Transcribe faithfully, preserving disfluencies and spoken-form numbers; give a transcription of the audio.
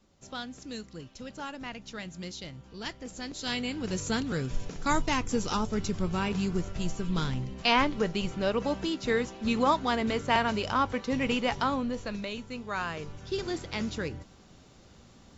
Spun smoothly to its automatic transmission. Let the sunshine in with a sunroof. Carfax is offered to provide you with peace of mind. And with these notable features, you won't want to miss out on the opportunity to own this amazing ride. Keyless entry,